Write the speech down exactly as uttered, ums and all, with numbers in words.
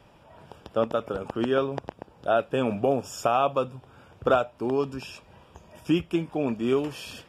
Então tá tranquilo, tá? Tenha um bom sábado para todos. Fiquem com Deus.